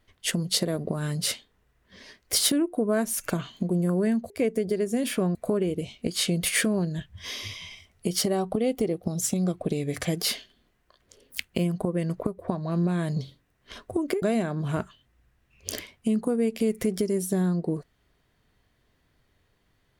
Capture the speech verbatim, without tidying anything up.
ky'omukira gwangye. Tikirikubaasika ngu nyowe nkeeteegyereza enshonga nkorere ekintu kyona ekirakureetere kunsinga kureebeka gye. Enkobe nikwe kuhwamu amaani kwonka nga yamuha. Enkobe ekeeteegyereza ngu